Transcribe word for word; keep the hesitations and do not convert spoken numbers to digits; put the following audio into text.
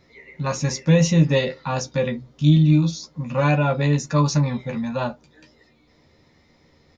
Las especies de "Aspergillus" rara vez causan enfermedad.